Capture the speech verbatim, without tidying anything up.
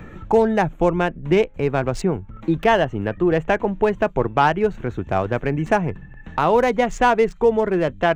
con la forma de evaluación, y cada asignatura está compuesta por varios resultados de aprendizaje. Ahora ya sabes cómo redactar